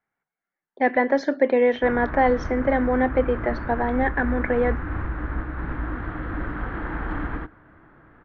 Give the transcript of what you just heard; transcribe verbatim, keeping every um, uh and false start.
La planta superior es remata al centre amb una petita espadanya amb un rellotge.